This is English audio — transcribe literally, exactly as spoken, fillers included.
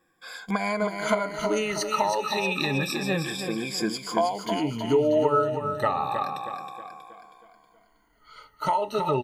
Man of God, please call to, and this is interesting, he says, call to your God. Call to the